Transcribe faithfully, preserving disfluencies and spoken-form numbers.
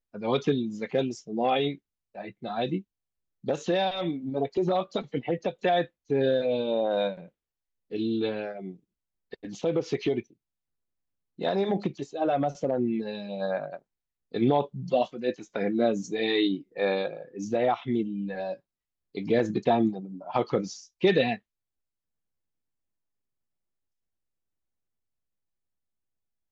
ادوات الذكاء الاصطناعي بتاعتنا عادي، بس هي مركزه اكتر في الحته بتاعت آه، ال- آه، السايبر سيكيورتي. يعني ممكن تسالها مثلا آه، النقط الضعف دي تستغلها ازاي، آه، ازاي احمي ال- الجهاز بتاعي من الهاكرز كده يعني.